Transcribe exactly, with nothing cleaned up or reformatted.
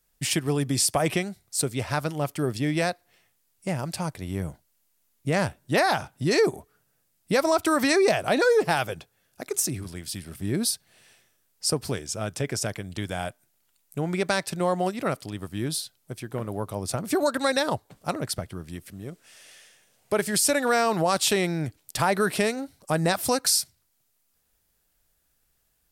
should really be spiking. So if you haven't left a review yet, yeah, I'm talking to you. Yeah, yeah, you. You haven't left a review yet. I know you haven't. I can see who leaves these reviews. So please, uh, take a second and do that. And when we get back to normal, you don't have to leave reviews if you're going to work all the time. If you're working right now, I don't expect a review from you. But if you're sitting around watching Tiger King on Netflix,